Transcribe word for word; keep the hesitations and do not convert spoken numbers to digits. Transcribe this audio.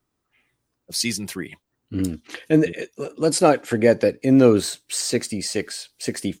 of season three. Mm. And let's not forget that in those sixty-six, sixty